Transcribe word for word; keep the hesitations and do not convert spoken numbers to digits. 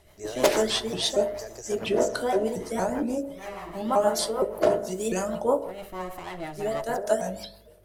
kwifashisha ibyuka biryamye mu maso kugira ngo bibatatanye